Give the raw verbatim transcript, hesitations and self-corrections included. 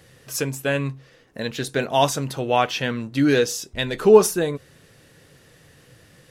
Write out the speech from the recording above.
since then. And it's just been awesome to watch him do this. And the coolest thing